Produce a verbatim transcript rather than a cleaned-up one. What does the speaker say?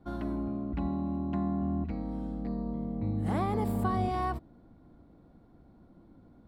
And if I ever